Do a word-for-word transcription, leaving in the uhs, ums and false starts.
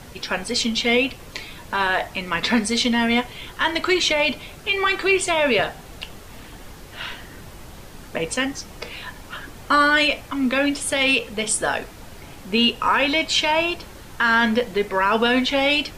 the transition shade uh, in my transition area and the crease shade in my crease area. Made sense? I am going to say this though, the eyelid shade and the brow bone shade